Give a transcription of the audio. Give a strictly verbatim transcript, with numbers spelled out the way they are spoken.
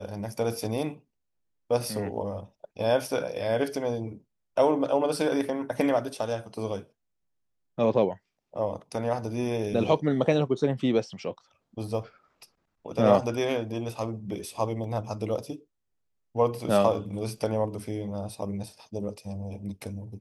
هناك ثلاث سنين بس. امم. و يعني عرفت يعني عرفت من اول ما اول مدرسه دي كان اكني ما عدتش عليها، كنت صغير. اه طبعا. اه تاني واحده دي ده الحكم المكان اللي كنت ساكن فيه بس مش اكتر. بالظبط. وتاني اه. واحده دي دي اللي صحابي صحابي منها لحد دلوقتي. برضه اه. اصحاب المدرسه التانيه برضه في منها اصحاب الناس لحد دلوقتي يعني بنتكلم.